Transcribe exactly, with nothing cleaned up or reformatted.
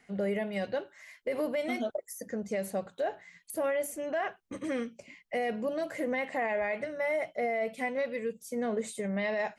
doyuramıyordum ve bu beni çok sıkıntıya soktu. Sonrasında e, bunu kırmaya karar verdim ve e, kendime bir rutin oluşturmaya ve